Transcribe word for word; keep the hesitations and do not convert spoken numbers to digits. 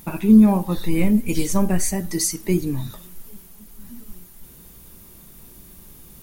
par l'Union européenne et les ambassades de ses pays membres.